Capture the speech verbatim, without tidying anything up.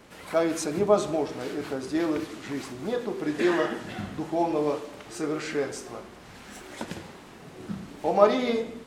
Кажется, невозможно это сделать в жизни. Нету предела духовного совершенства. О Марии